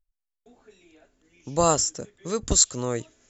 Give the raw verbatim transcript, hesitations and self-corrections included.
баста выпускной